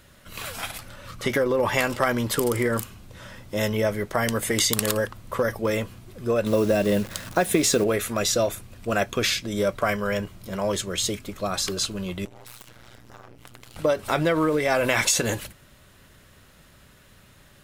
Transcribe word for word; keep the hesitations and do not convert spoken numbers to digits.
Take our little hand priming tool here, and you have your primer facing the correct way. Go ahead and load that in. I face it away from myself when I push the uh, primer in, and always wear safety glasses when you do. But I've never really had an accident.